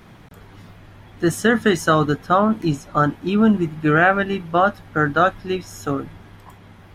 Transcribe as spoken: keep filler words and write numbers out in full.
The surface of the town is uneven with gravelly but productive soil.